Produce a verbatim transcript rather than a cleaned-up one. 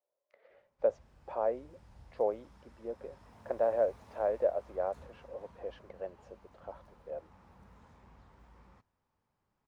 Das Pai-Choi-Gebirge kann daher als Teil der asiatisch-europäischen Grenze betrachtet werden.